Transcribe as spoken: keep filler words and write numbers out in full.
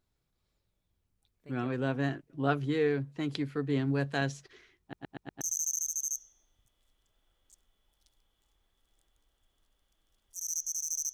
Well, we love it. Love you. Thank you for being with us. Uh,